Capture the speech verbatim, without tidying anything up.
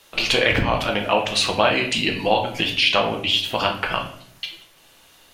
Eckhart an den Autos vorbei, die im Morgenlicht-Stau nicht vorankamen.